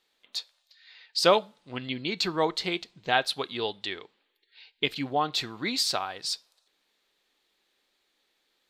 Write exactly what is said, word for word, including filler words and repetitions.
So when you need to rotate, that's what you'll do. If you want to resize,